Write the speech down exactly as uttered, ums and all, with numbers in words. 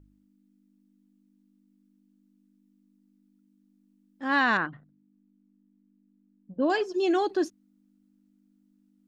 Ah, dois minutos.